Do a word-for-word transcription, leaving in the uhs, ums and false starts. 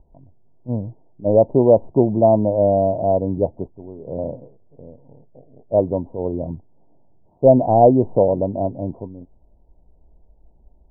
Mm. Men jag tror att skolan eh, är en jättestor eh, äldreomsorgen. Sen är ju Salem en, en kommun